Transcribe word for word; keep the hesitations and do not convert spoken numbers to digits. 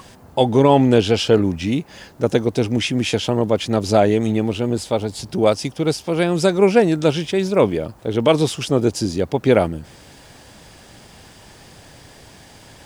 ogromne rzesze ludzi, dlatego też musimy się szanować nawzajem i nie możemy stwarzać sytuacji, które stwarzają zagrożenie dla życia i zdrowia. Także bardzo słuszna decyzja, popieramy.